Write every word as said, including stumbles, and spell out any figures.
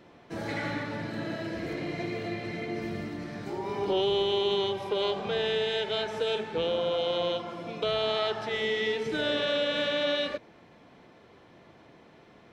Pour former un seul corps baptisé.